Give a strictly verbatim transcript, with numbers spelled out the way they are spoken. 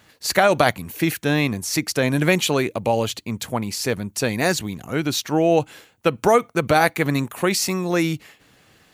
scaled back in fifteen and sixteen and eventually abolished in twenty seventeen. As we know, the straw that broke the back of an increasingly